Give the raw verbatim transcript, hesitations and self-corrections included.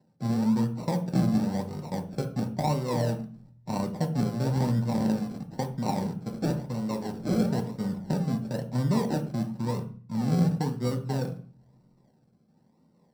and they're talking to me like I'll check my file, uh, check my memories out, check my performance level, all those things, and that actually is great. And let me forget that